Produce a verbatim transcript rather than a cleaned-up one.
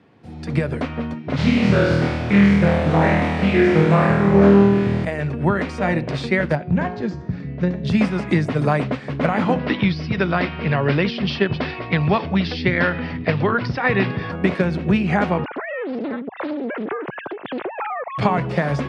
together. Jesus is the light. He is the light of the world. And we're excited to share that. Not just that Jesus is the light, but I hope that you see the light in our relationships, in what we share. And we're excited because we have a podcast